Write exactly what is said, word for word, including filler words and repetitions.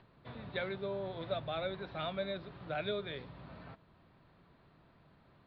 ज्यावेळी जो होता बारावी ते सहा महिने झाले होते